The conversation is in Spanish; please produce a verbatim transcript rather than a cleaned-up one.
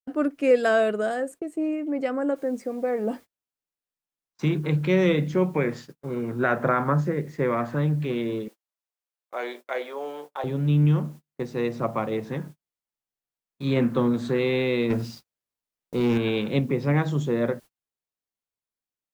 porque la verdad es que sí me llama la atención verla. Sí, es que de hecho, pues eh, la trama se, se basa en que hay, hay un, hay un niño que se desaparece y entonces eh, empiezan a suceder